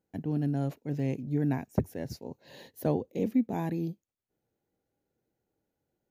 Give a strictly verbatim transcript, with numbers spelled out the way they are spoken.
not doing enough or that you're not successful. So everybody